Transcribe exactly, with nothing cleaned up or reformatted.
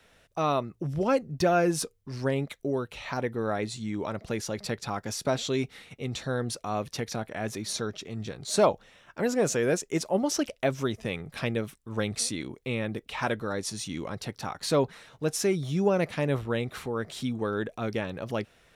Um, what does rank or categorize you on a place like TikTok, especially in terms of TikTok as a search engine? So I'm just going to say this. It's almost like everything kind of ranks you and categorizes you on TikTok. So let's say you want to kind of rank for a keyword again of like